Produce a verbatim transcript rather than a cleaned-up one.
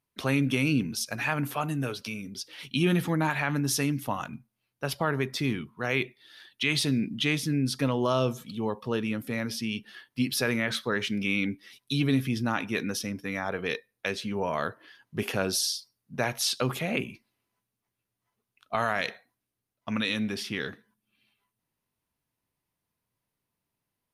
playing games and having fun in those games, even if we're not having the same fun. That's part of it too, right? Jason, Jason's going to love your Palladium Fantasy deep setting exploration game, even if he's not getting the same thing out of it as you are, because that's okay. All right. I'm going to end this here.